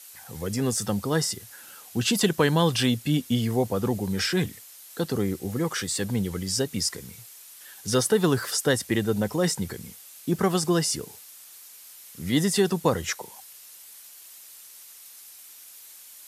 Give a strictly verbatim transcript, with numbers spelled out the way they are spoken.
В одиннадцатом классе учитель поймал Джей Пи и его подругу Мишель, которые, увлекшись, обменивались записками, заставил их встать перед одноклассниками и провозгласил: «Видите эту парочку?